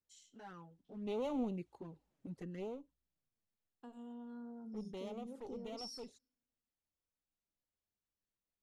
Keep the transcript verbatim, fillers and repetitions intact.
Não, o meu é único, entendeu? Ah, O amiga, dela, meu fo- o dela foi Deus.